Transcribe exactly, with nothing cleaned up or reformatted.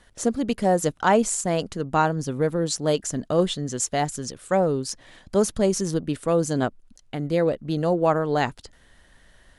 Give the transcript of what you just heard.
simply because if ice sank to the bottoms of rivers, lakes, and oceans as fast as it froze, those places would be frozen up, and there would be no water left.